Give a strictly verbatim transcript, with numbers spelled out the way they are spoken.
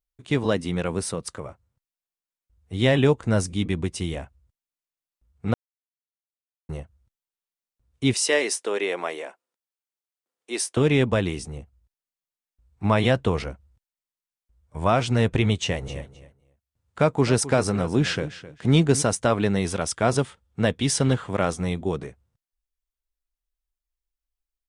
Владимира Высоцкого. Я лег на сгибе бытия. На... И вся история моя. История болезни. Моя тоже. Важное примечание. Как уже сказано выше, книга составлена из рассказов, написанных в разные годы.